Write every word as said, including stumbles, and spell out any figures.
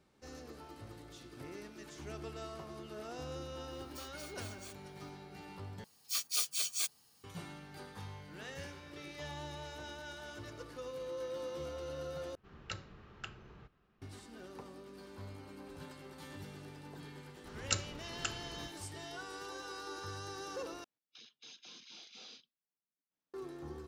She gave me trouble all of my life. Ran me out in the cold snow. Rain and snow.